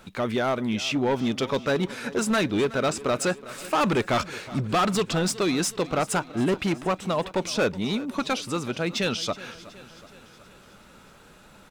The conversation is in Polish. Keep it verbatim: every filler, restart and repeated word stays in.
kawiarni, siłowni czy hoteli, znajduje teraz pracę w fabrykach i bardzo często jest to praca lepiej płatna od poprzedniej, chociaż zazwyczaj cięższa.